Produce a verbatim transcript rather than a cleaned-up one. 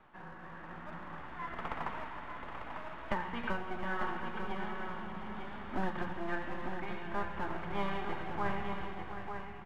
Así continuaron Nuestro Señor Jesucristo también después